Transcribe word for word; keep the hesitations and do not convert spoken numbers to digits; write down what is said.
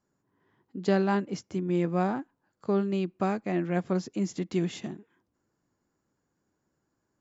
Jalan Istimewa, Colney Park and Raffles Institution.